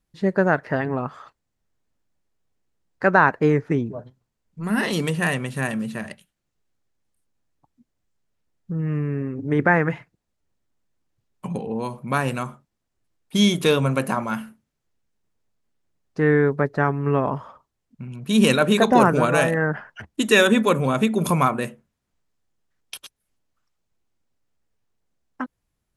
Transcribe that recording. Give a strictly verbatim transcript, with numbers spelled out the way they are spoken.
ไม่ใช่กระดาษแข็งเหรอกระดาษ เอ โฟร์ ไม่ไม่ใช่ไม่ใช่ไม่ใช่อืมมีใบไหมโอ้โหใบ้เนาะพี่เจอมันประจำอ่ะเจอประจำเหรออืมพี่เห็นแล้วพี่ก็ปกระดาษอะไรวดหัวด้วยอ่ะพี่เจอแล้วพี่ปวดหัวพี่กุมขมับเลย